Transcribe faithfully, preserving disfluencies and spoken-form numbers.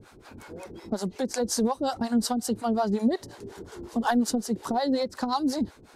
Also bis letzte Woche einundzwanzig Mal war sie mit und einundzwanzig Preise, jetzt kam sie